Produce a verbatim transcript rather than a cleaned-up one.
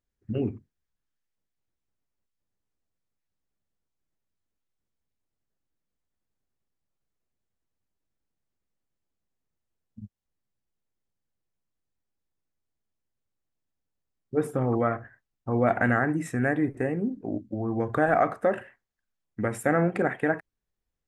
موت. بص، هو هو انا عندي سيناريو تاني و- وواقعي اكتر، بس انا ممكن احكي لك